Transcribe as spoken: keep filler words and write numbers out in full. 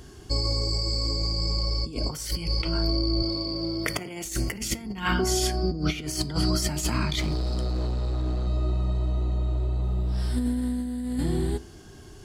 Je o světle, které skrze nás může znovu zazářit.